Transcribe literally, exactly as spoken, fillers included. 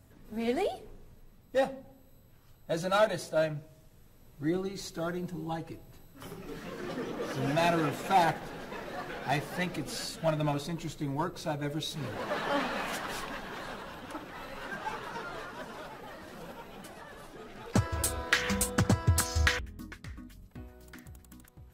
Really? Yeah. As an artist, I'm really starting to like it. As a matter of fact, I think it's one of the most interesting works I've ever seen. Oh.